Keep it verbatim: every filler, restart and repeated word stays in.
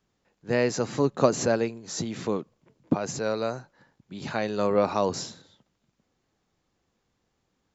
there is a food court selling Seafood Paella behind Laurel's house